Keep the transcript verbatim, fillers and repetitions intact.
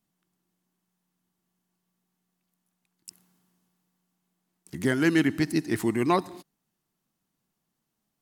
Again, let me repeat it. If we do not